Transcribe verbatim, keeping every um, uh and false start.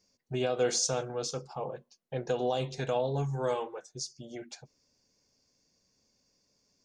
The other son was a poet, and delighted all of Rome with his beautiful